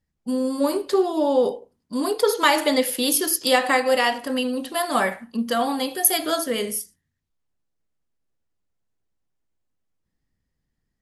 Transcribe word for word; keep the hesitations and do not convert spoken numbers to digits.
muito, muitos mais benefícios e a carga horária também muito menor. Então, nem pensei duas vezes.